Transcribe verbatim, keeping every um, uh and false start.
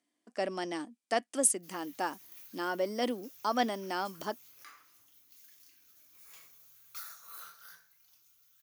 ಕರ್ಮನ ತತ್ವ ಸಿದ್ಧಾಂತ ನಾವೆಲ್ಲರೂ ಅವನನ್ನ ಭಕ್